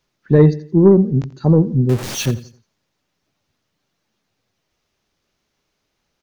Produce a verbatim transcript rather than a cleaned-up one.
Placed Urim and Thummim in this chest.